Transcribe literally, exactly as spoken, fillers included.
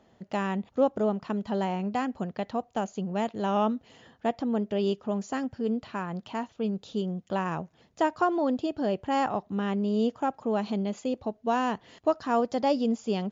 การรวบรวมคำแถลงด้านผลกระทบต่อสิ่งแวดล้อมรัฐมนตรีโครงสร้างพื้นฐานแคทรีนคิงกล่าวจากข้อมูลที่เผยแพร่ออกมานี้ครอบครัวเฮนเนสซี่พบว่าพวกเขาจะได้ยินเสียง